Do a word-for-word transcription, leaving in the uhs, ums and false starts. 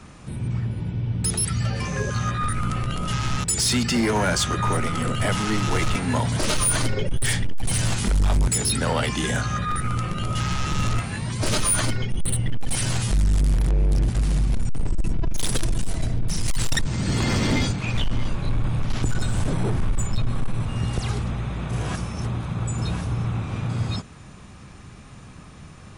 C D O S recording your every waking moment. The public has no idea.